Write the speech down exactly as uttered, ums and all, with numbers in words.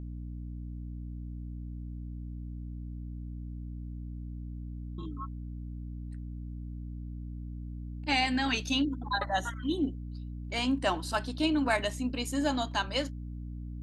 É, não, e quem guarda assim, é então, só que quem não guarda assim precisa anotar mesmo